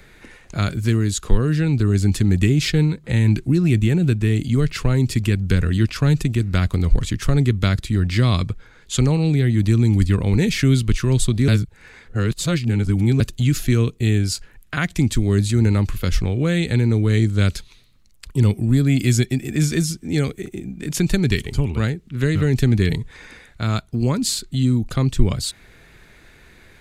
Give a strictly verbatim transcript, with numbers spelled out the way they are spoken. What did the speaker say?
Uh, there is coercion, there is intimidation, and really at the end of the day, you are trying to get better. You're trying to get back on the horse. You're trying to get back to your job. So not only are you dealing with your own issues, but you're also dealing with that you feel is acting towards you in an unprofessional way and in a way that, you know, really is, is, is you know, it's intimidating, totally. Right? Very, yeah. very intimidating. Uh, once you come to us,